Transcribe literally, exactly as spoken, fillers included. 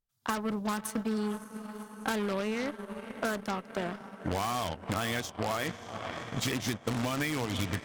I would want to be a lawyer or a doctor. Wow. Can I ask why? Is it the money or is it the